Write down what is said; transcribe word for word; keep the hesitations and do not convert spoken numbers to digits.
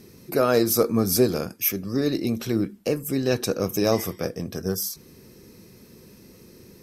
Guys at Mozilla should really include every letter of the alphabet into this.